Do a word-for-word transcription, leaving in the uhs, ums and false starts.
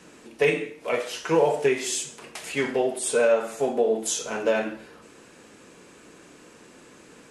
they I screw off these few bolts, uh, four bolts, and then